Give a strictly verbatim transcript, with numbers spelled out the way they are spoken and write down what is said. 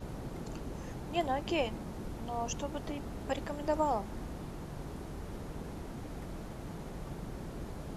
Не, ну окей. Но что бы ты порекомендовала?